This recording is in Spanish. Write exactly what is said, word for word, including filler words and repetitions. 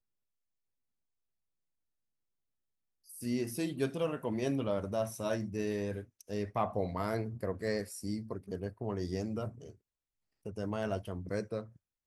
Sí, sí, yo te lo recomiendo, la verdad, Cider, eh, Papoman, creo que sí, porque él es como leyenda, eh, este tema de la champeta.